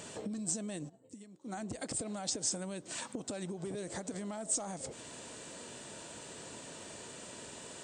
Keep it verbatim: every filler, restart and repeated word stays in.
من زمان، يمكن عندي أكثر من عشر سنوات أطالب بذلك حتى في معهد الصحافة.